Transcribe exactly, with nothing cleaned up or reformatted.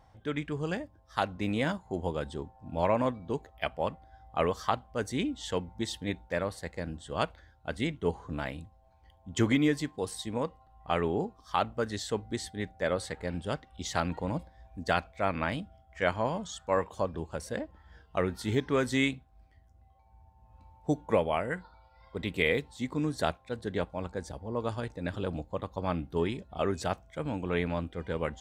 ঋতু হলে সাতদিনীয়া সুভগা যুগ মৰণৰ দুখ এপদ আৰু সাত বাজি চৌব্বিছ মিনিট তেৰ ছেকেণ্ড যোৱাত আজি দোষ নাই যোগিনী আজি পশ্চিমত আৰু সাত বাজি চৌব্বিছ মিনিট তেৰ ছেকেণ্ড যোৱাত ঈশান কোণত যাত্ৰা নাই ত্ৰেহ স্পৰ্শ দুখ আছে আৰু যেহেতু আজি শুক্ৰবাৰ গতিকে যিকোনো যাত্ৰাত যদি আপোনালোকে যাব লগা হয় তেনেহ'লে মুখত অকণমান দৈ আৰু যাত্ৰা মংগলৰ এই মন্ত্ৰটো এবাৰ